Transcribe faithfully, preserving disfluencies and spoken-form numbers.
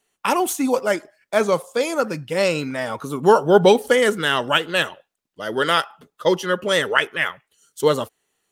I don't see what, like, as a fan of the game now, because we're, we're both fans now, right now. Like, we're not coaching or playing right now. So as a